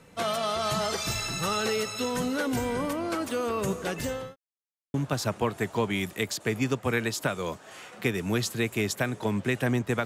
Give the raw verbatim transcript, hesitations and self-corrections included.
Un pasaporte COVID expedido por el Estado que demuestre que están completamente vacunados